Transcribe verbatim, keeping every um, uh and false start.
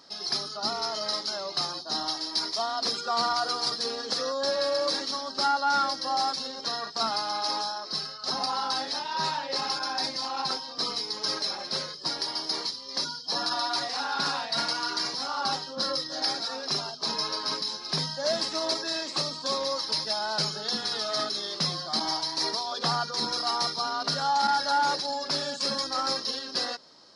Escutaram meu cantar, babiscaram de juros, no salão pode cortar. Ai, ai, ai, nosso ai, ai, ai, nosso deixa o bicho solto, quero ver ele brincar. Olhado rapaziada, por bicho não te